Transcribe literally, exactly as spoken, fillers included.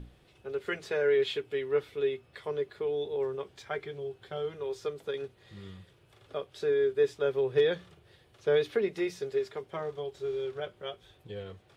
And the print area should be roughly conical or an octagonal cone or something mm. up to this level here. So it's pretty decent. It's comparable to the RepRap. Yeah.